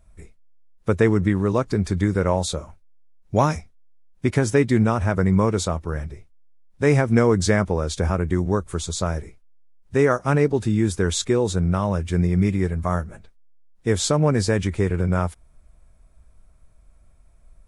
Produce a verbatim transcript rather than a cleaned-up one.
But they would be reluctant to do that also. Why? Because they do not have any modus operandi. They have no example as to how to do work for society. They are unable to use their skills and knowledge in the immediate environment. If someone is educated enough,